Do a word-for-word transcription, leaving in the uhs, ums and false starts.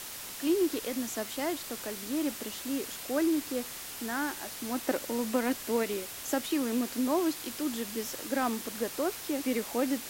В клинике Эдна сообщает, что к Альбьере пришли школьники на осмотр лаборатории. Сообщила им эту новость и тут же без грамма подготовки переходит